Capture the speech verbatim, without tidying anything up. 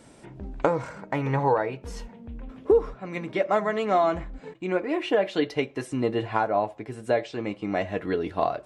Ugh, I know, right? Whew, I'm gonna get my running on. You know, maybe I should actually take this knitted hat off because it's actually making my head really hot.